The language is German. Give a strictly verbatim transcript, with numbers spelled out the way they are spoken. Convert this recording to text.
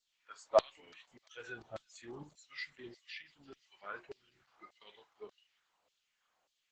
dass dadurch die Präsentation zwischen den verschiedenen Verwaltungen gefördert wird.